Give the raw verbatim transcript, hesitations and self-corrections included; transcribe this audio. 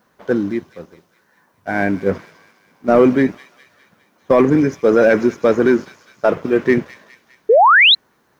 The leaf puzzle. And uh, now we'll be solving this puzzle as this puzzle is circulating